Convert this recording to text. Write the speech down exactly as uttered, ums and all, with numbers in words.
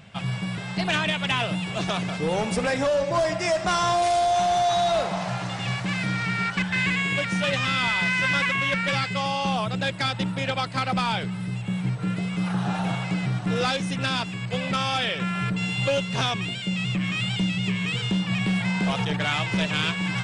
នេះបណ្ដោយអ្នកបដាល់សូមសម្លេងហូមួយទៀតមកវិស័យហាសមត្ថភាពកីឡាករដល់នៅការទីពីររបស់ខារ៉ាបាវឡៅស៊ីណាតគង់ណយបឺតខំគាត់ជាក្រោមសៃហា